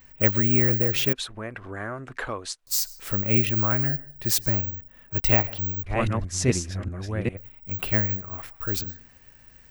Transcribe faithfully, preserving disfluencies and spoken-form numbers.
Every year their ships went round the coasts from Asia Minor to Spain, attacking important cities on their way and carrying off prisoners.